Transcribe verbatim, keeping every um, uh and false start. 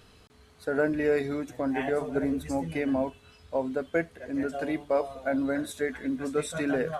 Suddenly, a huge quantity of green smoke came out of the pit in the three puffed and went straight into the still air.